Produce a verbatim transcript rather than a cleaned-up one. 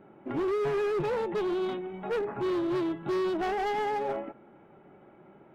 जिंदगी उसी की है।